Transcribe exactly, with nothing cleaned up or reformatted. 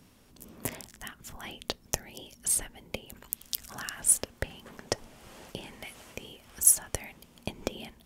That Flight three seventy last pinged in the southern Indian